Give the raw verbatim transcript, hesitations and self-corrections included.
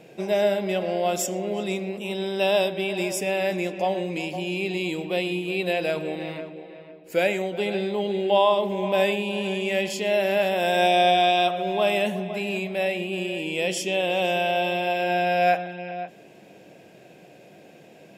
من رسول إلا بلسان قومه ليبين لهم فيضل الله من يشاء ويهدي من يشاء